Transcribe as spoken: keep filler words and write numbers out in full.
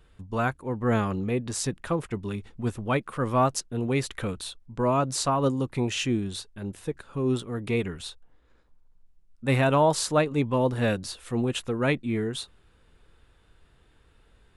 black or brown, made to sit comfortably, with white cravats and waistcoats, broad, solid-looking shoes, and thick hose or gaiters. They had all slightly bald heads, from which the right ears,